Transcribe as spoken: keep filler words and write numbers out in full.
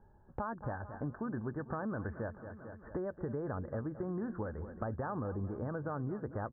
Podcasts included with your Prime membership. Stay up to date on everything newsworthy by downloading the Amazon Music app